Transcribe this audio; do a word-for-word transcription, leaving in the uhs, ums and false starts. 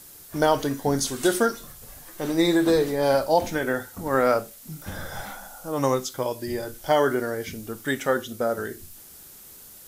mounting points were different, and it needed a uh, alternator, or a, I don't know what it's called, the uh, power generation to recharge the battery.